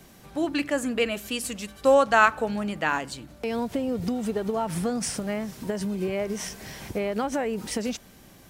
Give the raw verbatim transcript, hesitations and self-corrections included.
públicas em benefício de toda a comunidade. Eu não tenho dúvida do avanço, né, das mulheres. É, nós aí, se a gente